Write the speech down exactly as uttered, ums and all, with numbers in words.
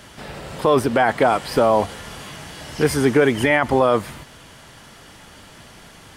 close it back up. So this is a good example of